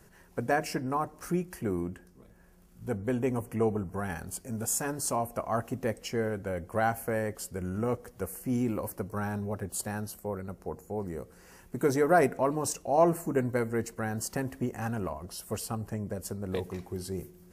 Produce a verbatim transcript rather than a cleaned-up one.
But that should not preclude the building of global brands in the sense of the architecture, the graphics, the look, the feel of the brand, what it stands for in a portfolio. Because you're right, almost all food and beverage brands tend to be analogs for something that's in the local cuisine.